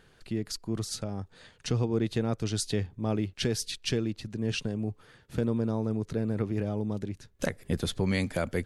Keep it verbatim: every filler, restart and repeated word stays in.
exkurs a čo hovoríte na to, že ste mali česť čeliť dnešnému fenomenálnemu trénerovi Realu Madrid? Tak je to spomienka